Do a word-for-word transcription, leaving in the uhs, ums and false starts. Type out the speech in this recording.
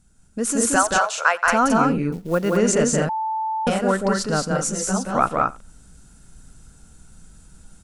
Missus Beltrup, I tell, tell you what it what is as I can't afford to snub Missus Beltrup.